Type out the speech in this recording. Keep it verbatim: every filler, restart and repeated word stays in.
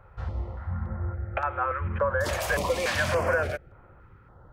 Alla rotor, extra kollega från föräldrar.